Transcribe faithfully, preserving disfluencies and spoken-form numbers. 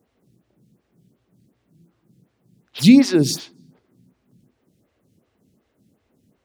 Jesus